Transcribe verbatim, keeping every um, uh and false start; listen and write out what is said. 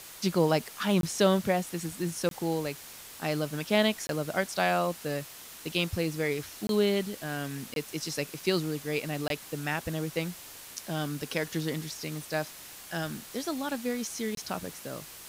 magical. Like, I am so impressed. This is this is so cool. Like, I love the mechanics. I love the art style. The the gameplay is very fluid. Um, it's it's just like it feels really great, and I like the map and everything. Um, the characters are interesting and stuff. Um, there's a lot of very serious topics though.